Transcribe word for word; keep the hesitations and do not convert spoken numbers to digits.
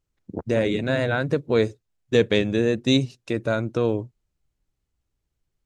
De ahí en adelante, pues depende de ti qué tanto